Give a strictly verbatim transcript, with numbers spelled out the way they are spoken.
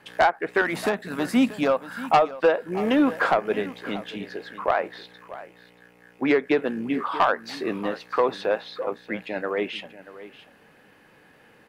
chapter thirty-six of Ezekiel, of the new covenant in Jesus Christ. We are given new hearts in this process of regeneration.